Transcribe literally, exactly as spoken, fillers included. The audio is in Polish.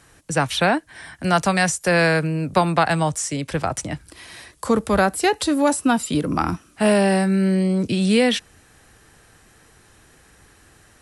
zawsze, natomiast bomba emocji prywatnie. Korporacja czy własna firma? Um, jeż...